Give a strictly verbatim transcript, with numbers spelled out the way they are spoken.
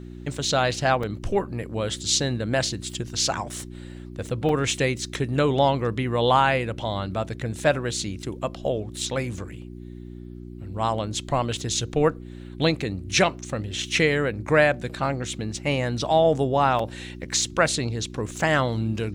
emphasized how important it was to send a message to the South that the border states could no longer be relied upon by the Confederacy to uphold slavery. When Rollins promised his support, Lincoln jumped from his chair and grabbed the congressman's hands, all the while expressing his profound